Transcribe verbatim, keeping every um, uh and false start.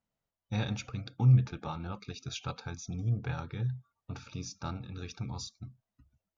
Er entspringt unmittelbar nördlich des Stadtteils Nienberge und fließt dann in Richtung Osten.